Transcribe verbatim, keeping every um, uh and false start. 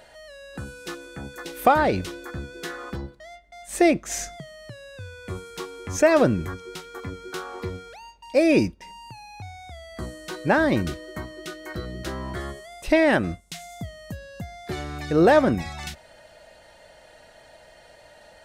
five, six, seven, eight, nine, ten, eleven.